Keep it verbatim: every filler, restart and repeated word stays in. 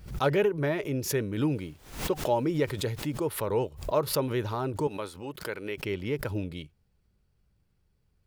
اگر میں ان سے ملوں گی تو قومی یکجہتی کو فروغ اور سموِدھان کو مضبوط کرنے کے لیے کہوں گی۔